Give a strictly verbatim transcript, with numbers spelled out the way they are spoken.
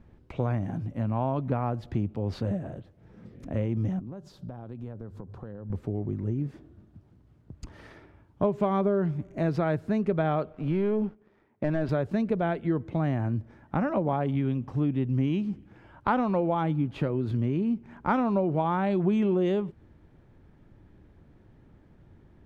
plan. And all God's people said, amen. Let's bow together for prayer before we leave. Oh, Father, as I think about you and as I think about your plan, I don't know why you included me. I don't know why you chose me. I don't know why we live